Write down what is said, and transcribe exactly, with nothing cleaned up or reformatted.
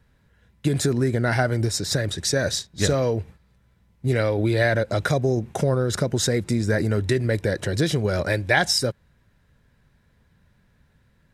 getting to the league and not having this the same success. Yeah. So, you know, we had a, a couple corners, couple safeties that, you know, didn't make that transition well. And that's stuff